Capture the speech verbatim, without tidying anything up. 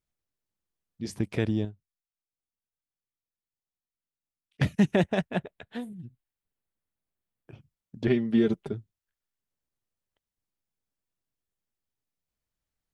Destacaria. Yo invierto.